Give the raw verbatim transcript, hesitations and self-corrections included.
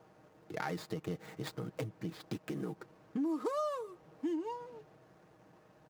Die Eisdecke ist nun endlich dick genug. Muhu!